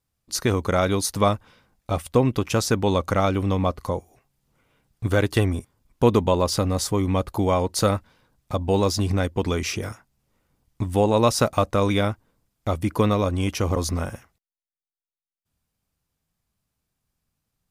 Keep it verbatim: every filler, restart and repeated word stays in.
kráľovstva a v tomto čase bola kráľovnou matkou. Verte mi, podobala sa na svoju matku a otca a bola z nich najpodlejšia. Volala sa Atalia a vykonala niečo hrozné.